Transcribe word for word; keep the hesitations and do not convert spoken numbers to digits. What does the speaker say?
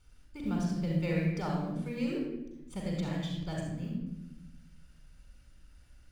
"It must have been very dull for you?" said the judge pleasantly.